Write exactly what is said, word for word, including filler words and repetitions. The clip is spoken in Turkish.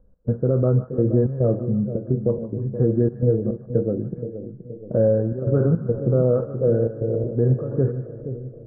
Mesela ben T C'ni yazdım. Tek basitçisi T C'sini yazdım. Yazabilirim. Ee, yazarım. Mesela e, benim kaç yaş